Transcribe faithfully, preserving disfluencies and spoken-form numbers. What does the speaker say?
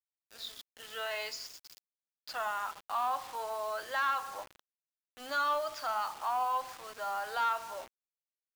rest of love, not of the love.